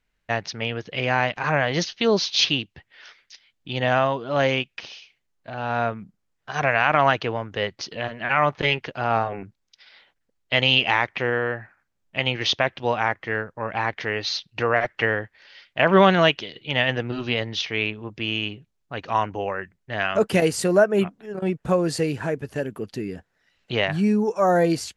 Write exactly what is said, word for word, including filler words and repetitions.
that's made with A I. I I don't know, it just feels cheap, you know, like um I don't know, I don't like it one bit. And I don't think um any actor, any respectable actor or actress, director, everyone like, you know, in the movie industry would be like on board now. Okay, so let me Uh, let me pose a hypothetical to you. Yeah. You are a